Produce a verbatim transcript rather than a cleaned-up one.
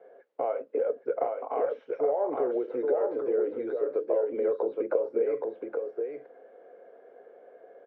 Uh, uh, are stronger with regard to their use of the miracles because they because they